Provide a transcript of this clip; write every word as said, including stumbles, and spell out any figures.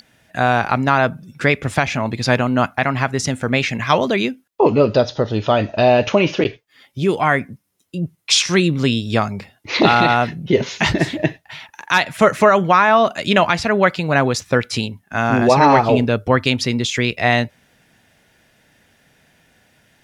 uh, I'm not a great professional because I don't know, I don't have this information. How old are you? Oh, no, that's perfectly fine. Uh, twenty-three. You are extremely young. Uh, yes. I, for, for a while, you know, I started working when I was thirteen. Uh, wow. I started working in the board games industry, and